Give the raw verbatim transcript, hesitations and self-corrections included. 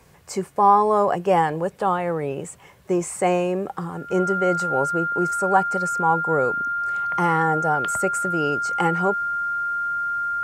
to follow, again, with diaries, these same um, individuals. We've, we've selected a small group, and um, six of each, and hope